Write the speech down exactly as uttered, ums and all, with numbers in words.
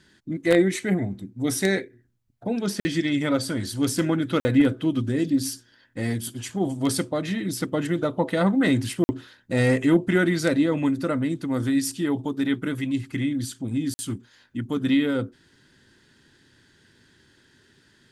E aí eu te pergunto, você, como você agiria em relação a isso? Você monitoraria tudo deles? É, tipo, você pode, você pode me dar qualquer argumento. Tipo, é, eu priorizaria o monitoramento, uma vez que eu poderia prevenir crimes com isso e poderia.